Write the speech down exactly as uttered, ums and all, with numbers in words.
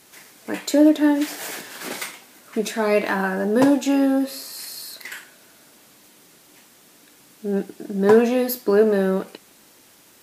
like two other times. We tried uh, the Moo Juice, M Moo Juice, Blue Moo,